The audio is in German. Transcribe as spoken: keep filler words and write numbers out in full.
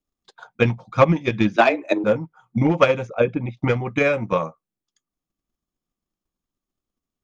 wenn Programme ihr Design ändern, nur weil das alte nicht mehr modern war.